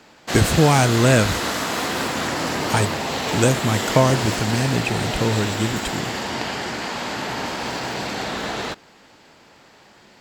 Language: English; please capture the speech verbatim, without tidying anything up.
Before I left, I left my card with the manager and told her to give it to me.